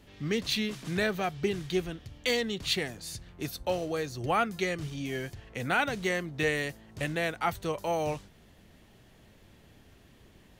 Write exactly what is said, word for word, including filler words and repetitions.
Michy never been given any chance. It's always one game here, another game there, and then after all,